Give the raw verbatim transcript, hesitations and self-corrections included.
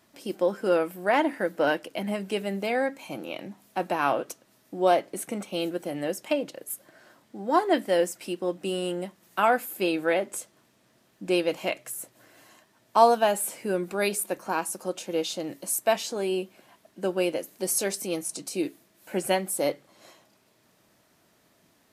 people who have read her book and have given their opinion about what is contained within those pages. One of those people being our favorite, David Hicks. All of us who embrace the classical tradition, especially the way that the Circe Institute presents it,